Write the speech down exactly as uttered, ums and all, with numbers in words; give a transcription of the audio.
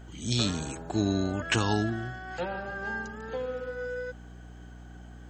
忆孤舟。